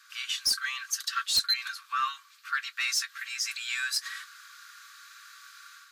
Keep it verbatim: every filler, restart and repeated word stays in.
navigation screen. It's a touch screen as well. Pretty basic, pretty easy to use.